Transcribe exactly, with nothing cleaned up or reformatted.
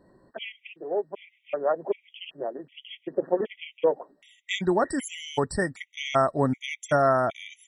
And what is your take uh, on uh,